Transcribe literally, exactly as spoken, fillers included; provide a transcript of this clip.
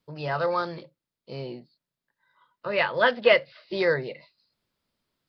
the other one is, oh yeah, let's get serious.